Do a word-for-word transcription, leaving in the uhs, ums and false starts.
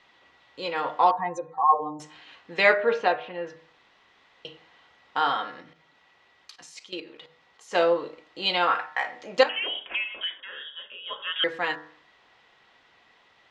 you know, all kinds of problems, their perception is um, skewed. So, you know, don't your friend.